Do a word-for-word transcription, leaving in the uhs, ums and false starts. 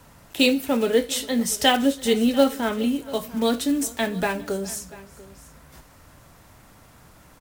came from a rich and established Geneva family of merchants and bankers.